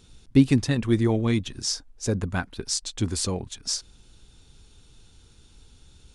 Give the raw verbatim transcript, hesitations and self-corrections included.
"Be content with your wages," said the Baptist to the soldiers.